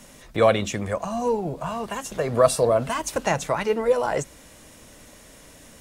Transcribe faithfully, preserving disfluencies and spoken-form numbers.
The audience, you can feel, oh, oh, that's what they rustle around. That's what that's for. I didn't realize.